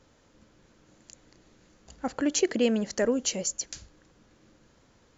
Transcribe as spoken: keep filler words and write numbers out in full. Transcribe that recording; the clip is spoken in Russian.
а включи кремень вторую часть